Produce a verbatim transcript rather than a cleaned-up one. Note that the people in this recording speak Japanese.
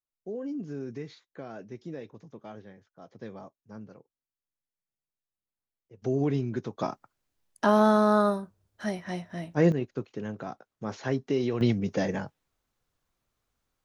大人数でしかできないこととかあるじゃないですか。例えば、なんだろう。えボーリングとか、ああ、はいはいはい。ああいうの行くときってなんか、まあ最低よにんみたいな。